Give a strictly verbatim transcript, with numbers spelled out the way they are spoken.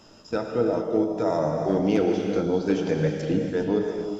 Se află la cota o mie o sută nouăzeci de metri pe vârf.